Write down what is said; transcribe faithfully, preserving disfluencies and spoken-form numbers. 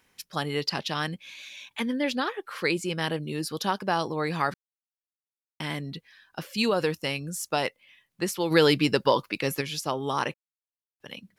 plenty to touch on. And then there's not a crazy amount of news. We'll talk about Lori Harvey and a few other things, but this will really be the bulk because there's just a lot of happening.